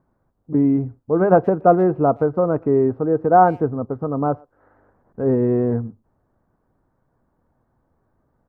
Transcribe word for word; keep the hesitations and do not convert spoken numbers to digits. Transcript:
y volver a ser tal vez la persona que solía ser antes, una persona más, eh,